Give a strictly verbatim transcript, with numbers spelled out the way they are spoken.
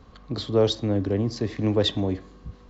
государственная граница фильм восьмой